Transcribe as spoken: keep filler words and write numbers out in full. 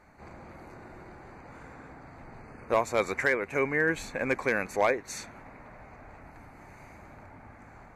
It also has the trailer tow mirrors and the clearance lights.